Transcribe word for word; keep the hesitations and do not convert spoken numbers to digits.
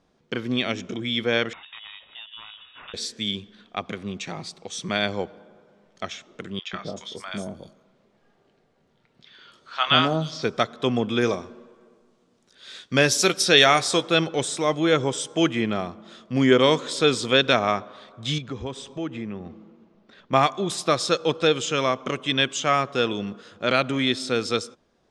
První až druhý verš, šestý a první část osmého. Až první část, část osmého. osmého. Chana se takto modlila. Mé srdce jásotem oslavuje Hospodina, můj roh se zvedá dík Hospodinu. Má ústa se otevřela proti nepřátelům, raduji se ze